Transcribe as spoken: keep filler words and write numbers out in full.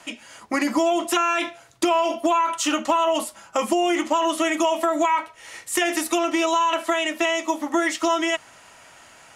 When you go outside, don't walk to the puddles. Avoid the puddles when you go for a walk, since it's going to be a lot of rain in Vancouver, British Columbia.